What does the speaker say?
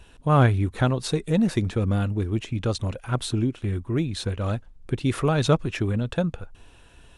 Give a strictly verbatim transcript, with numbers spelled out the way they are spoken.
"Why, you cannot say anything to a man with which he does not absolutely agree," said I, "but he flies up at you in a temper."